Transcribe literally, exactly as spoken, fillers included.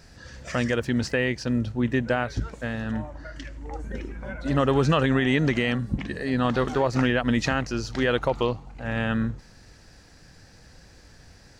try and get a few mistakes, and we did that. Um, you know, there was nothing really in the game. You know, there, there wasn't really that many chances. We had a couple. Um,